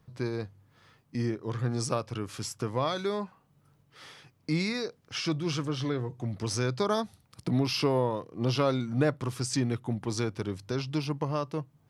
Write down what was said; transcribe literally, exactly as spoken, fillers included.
і організатори фестивалю, і, що дуже важливо, композитора, тому що, на жаль, непрофесійних композиторів теж дуже багато.